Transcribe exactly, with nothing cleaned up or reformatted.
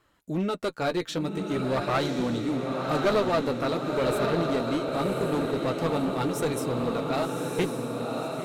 ಉನ್ನತ ಕಾರ್ಯಕ್ಷಮತೆ ಇರುವ ಹಾಯಿ ದೋಣಿಯು ಅಗಲವಾದ ತಲಪುಗಳ ಸರಣಿಯಲ್ಲಿ ಅಂಕುಡೊಂಕು ಪಥವನ್ನು ಅನುಸರಿಸುವ ಮೂಲಕ